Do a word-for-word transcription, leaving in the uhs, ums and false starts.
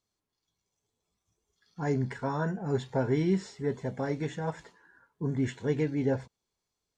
Ein Kran aus Paris wird herbeigeschafft, um die Strecke wieder